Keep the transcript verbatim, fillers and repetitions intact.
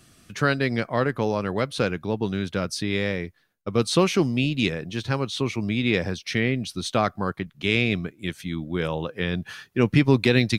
a trending article on our website at global news dot c a about social media and just how much social media has changed the stock market game, if you will. And, you know, people getting together